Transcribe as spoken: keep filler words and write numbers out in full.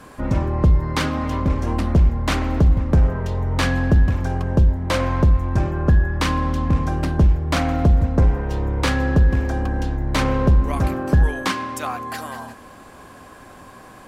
rocket pro dot com